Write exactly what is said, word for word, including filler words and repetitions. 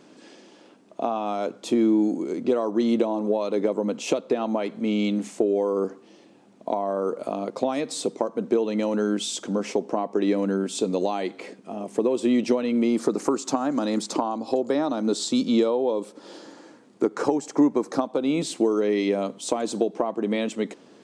uh, to get our read on what a government shutdown might mean for our uh, clients, apartment building owners, commercial property owners, and the like. Uh, for those of you joining me for the first time, my name's Tom Hoban. I'm the C E O of the Coast Group of Companies. We're a uh, sizable property management